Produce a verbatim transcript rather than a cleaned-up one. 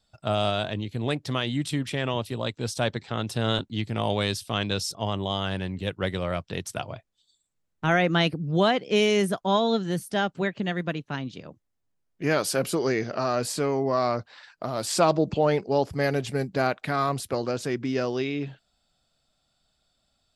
Uh, and you can link to my YouTube channel if you like this type of content. You can always find us online and get regular updates that way. All right, Mike, what is all of this stuff? Where can everybody find you? Yes, absolutely. Uh, so uh, uh, sablepoint wealth management dot com, spelled S A B L E.